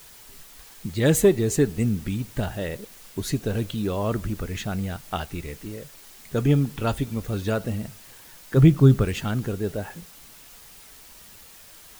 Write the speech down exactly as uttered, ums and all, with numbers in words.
जैसे जैसे दिन बीतता है उसी तरह की और भी परेशानियां आती रहती है। कभी हम ट्रैफिक में फंस जाते हैं, कभी कोई परेशान कर देता है।